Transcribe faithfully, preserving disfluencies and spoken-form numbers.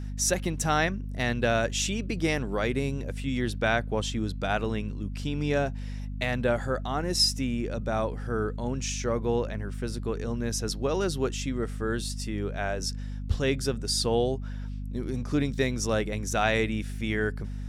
second time, and uh, she began writing a few years back while she was battling leukemia, and uh, her honesty about her own struggle and her physical illness, as well as what she refers to as plagues of the soul, including things like anxiety, fear,